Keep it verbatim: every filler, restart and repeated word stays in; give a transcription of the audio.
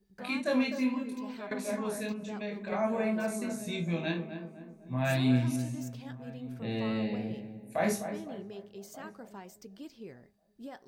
Aqui também tem muito lugar que se você não tiver carro é inacessível, né? Mas é, faz